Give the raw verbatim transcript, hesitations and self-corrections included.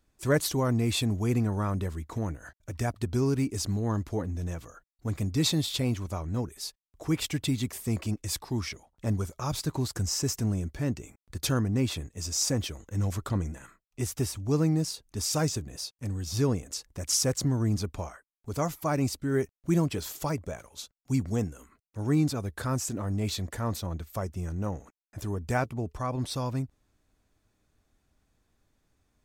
Threats to our nation waiting around every corner. Adaptability is more important than ever. When conditions change without notice, quick strategic thinking is crucial. And with obstacles consistently impending, determination is essential in overcoming them. It's this willingness, decisiveness, and resilience that sets Marines apart. With our fighting spirit, we don't just fight battles, we win them. Marines are the constant our nation counts on to fight the unknown. And through adaptable problem solving,